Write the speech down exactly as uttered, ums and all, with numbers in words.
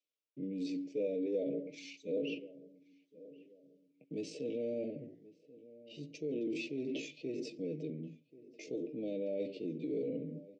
müziklerle yapmışlar. Mesela hiç öyle bir şey tüketmedim. Çok merak ediyorum.